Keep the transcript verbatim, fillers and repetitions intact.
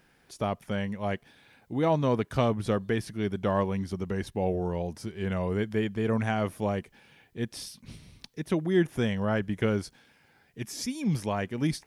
stop thing. Like, we all know the Cubs are basically the darlings of the baseball world. You know, they they, they don't have, like, it's it's a weird thing, right? Because it seems like, at least